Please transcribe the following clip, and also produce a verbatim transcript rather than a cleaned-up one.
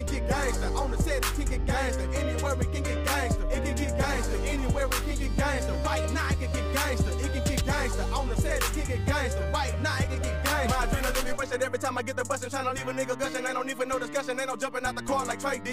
Get gangster on the set, it can get gangster. Anywhere we can get gangster. It can get gangster. Anywhere we can get gangster. Right now it can get gangster. It can get gangster on the set, it can get gangster. Right now it can get gangster. My adrenaline be rushing every time I get the bustin', tryna leave a nigga gushing. Ain't no need for no discussion. Ain't no jumping out the car like Trey D.